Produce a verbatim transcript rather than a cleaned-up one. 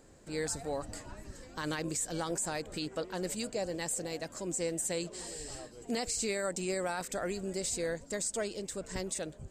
years of work, and I'm alongside people. And if you get an S N A that comes in, say, next year or the year after or even this year, they're straight into a pension.